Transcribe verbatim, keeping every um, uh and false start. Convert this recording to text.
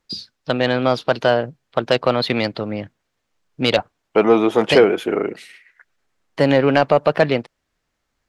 También es más falta, falta de conocimiento mía. Mira, Pero los dos son te- chéveres, sí, obvio. tener una papa caliente